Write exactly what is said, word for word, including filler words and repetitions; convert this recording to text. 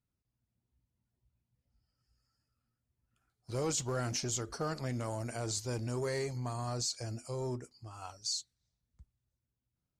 Those branches are currently known as the Nieuwe Maas and Oude Maas.